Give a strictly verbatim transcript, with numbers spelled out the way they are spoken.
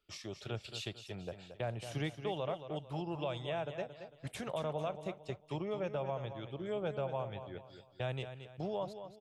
düşüyor trafik şeklinde. Yani sürekli olarak o durulan yerde bütün arabalar tek tek duruyor ve devam ediyor, duruyor ve devam ediyor. Yani bu aslında